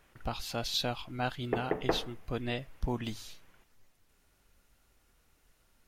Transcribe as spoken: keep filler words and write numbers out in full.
par sa sœur Marina et son poney Polly.